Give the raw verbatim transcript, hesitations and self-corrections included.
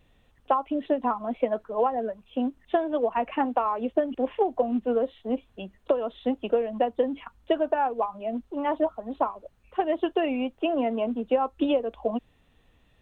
招聘市场呢显得格外的冷清，甚至我还看到一份不付工资的实习都有十几个人在争抢，这个在往年应该是很少的，特别是对于今年年底就要毕业的同学。